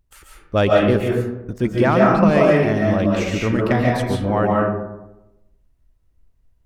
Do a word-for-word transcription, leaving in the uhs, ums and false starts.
Like, if the gameplay and like shooter mechanics were more